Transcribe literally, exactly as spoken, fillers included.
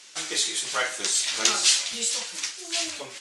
Biscuits for breakfast, please. Oh, can you stop him? Come.